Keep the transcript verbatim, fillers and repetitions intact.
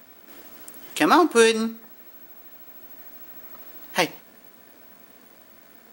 Come on, Puddin'. Hey.